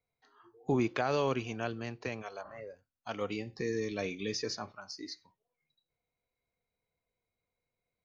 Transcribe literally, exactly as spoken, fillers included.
Ubicado originalmente en Alameda, al oriente de la Iglesia San Francisco.